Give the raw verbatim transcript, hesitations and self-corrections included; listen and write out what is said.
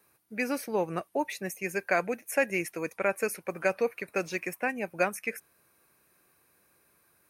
Безусловно, общность языка будет содействовать процессу подготовки в Таджикистане афганских